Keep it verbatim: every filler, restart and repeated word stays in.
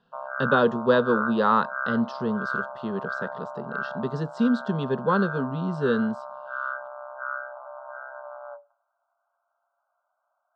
about whether we are entering the sort of period of secular stagnation. Because it seems to me that one of the reasons